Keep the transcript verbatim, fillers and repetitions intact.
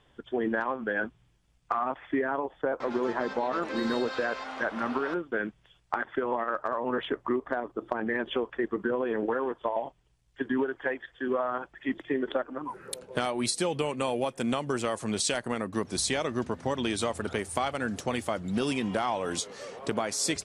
between now and then. Uh, Seattle set a really high bar. We know what that, that number is, and I feel our, our ownership group has the financial capability and wherewithal to do what it takes to, uh, to keep the team in Sacramento. Now, we still don't know what the numbers are from the Sacramento group. The Seattle group reportedly is offered to pay five hundred twenty-five million dollars to buy sixty